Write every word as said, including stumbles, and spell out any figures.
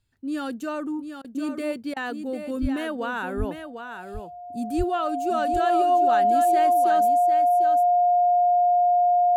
ní Ọjọ́rú ní déédé agogo mẹ́wàá àárọ̀. Ìdíwọ́ ojú ọjọ́ yóò wà ní Celsius